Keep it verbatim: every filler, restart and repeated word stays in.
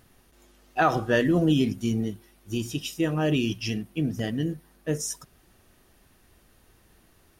Aɣbalu i yeldin di tikti ara yeǧǧen imdanen ad sqedcen.